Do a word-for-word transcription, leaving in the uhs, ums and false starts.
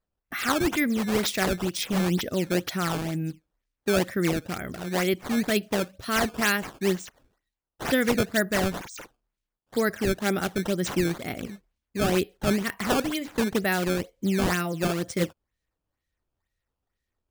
how did your media strategy change over time for Career Karma, right? It seems like the podcast was serving a purpose for Career Karma up until the Series A, right? And how do you think about it now relative